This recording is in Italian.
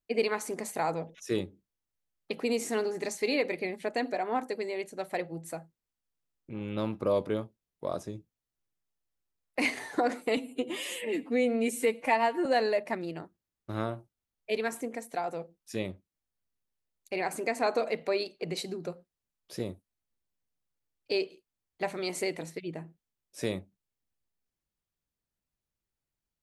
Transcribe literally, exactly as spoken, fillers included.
Ed è rimasto incastrato. Sì. E quindi si sono dovuti trasferire perché nel frattempo era morto e quindi ha iniziato a fare puzza. Non proprio, quasi. Ok, quindi si è calato dal camino, Ah, è rimasto incastrato, sì, è rimasto incastrato e poi è deceduto sì, e la famiglia si è trasferita. sì.